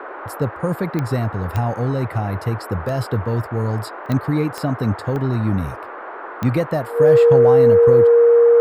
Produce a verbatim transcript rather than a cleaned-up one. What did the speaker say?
It's the perfect example of how Ole Kai takes the best of both worlds and creates something totally unique. You get that fresh Hawaiian approach